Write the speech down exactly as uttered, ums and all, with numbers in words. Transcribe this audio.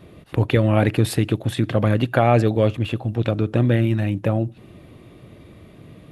porque é uma área que eu sei que eu consigo trabalhar de casa, eu gosto de mexer com computador também, né? Então,